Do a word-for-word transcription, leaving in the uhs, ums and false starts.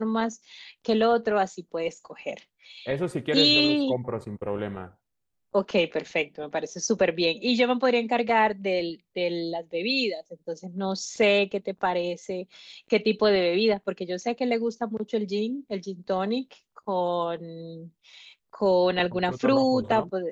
más que el otro, así puedes escoger. Eso si quieres y... yo los compro sin problema. Ok, perfecto, me parece súper bien. Y yo me podría encargar de, de las bebidas, entonces no sé qué te parece, qué tipo de bebidas, porque yo sé que le gusta mucho el gin, el gin tonic con, con alguna fruta. Rojos, ¿no?